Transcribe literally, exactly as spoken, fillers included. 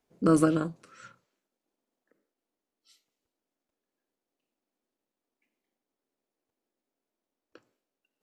nazaran.